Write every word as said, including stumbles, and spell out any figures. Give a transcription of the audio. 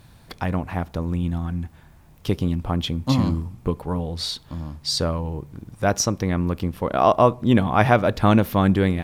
I don't have to lean on kicking and punching to mm. book roles. Mm. So that's something I'm looking for. I'll, I'll, you know, I have a ton of fun doing